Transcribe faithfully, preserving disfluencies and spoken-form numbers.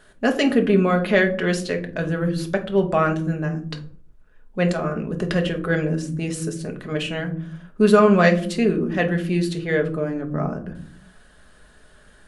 Nothing could be more characteristic of the respectable bond than that, went on, with a touch of grimness, the assistant commissioner, whose own wife, too, had refused to hear of going abroad.